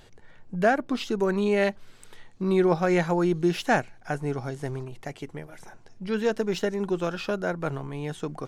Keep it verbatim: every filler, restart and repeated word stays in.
در پشتیبانی نیروهای هوایی بیشتر از نیروهای زمینی تاکید می‌ورزند. جزئیات بیشتر این گزارش را در برنامه صبح